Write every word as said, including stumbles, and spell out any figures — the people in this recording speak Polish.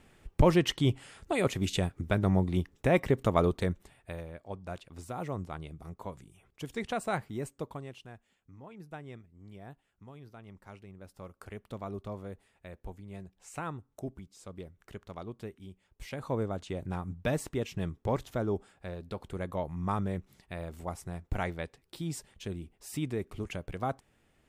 pożyczki, no i oczywiście będą mogli te kryptowaluty oddać w zarządzanie bankowi. Czy w tych czasach jest to konieczne? Moim zdaniem nie. Moim zdaniem każdy inwestor kryptowalutowy powinien sam kupić sobie kryptowaluty i przechowywać je na bezpiecznym portfelu, do którego mamy własne private keys, czyli seedy, klucze prywatne.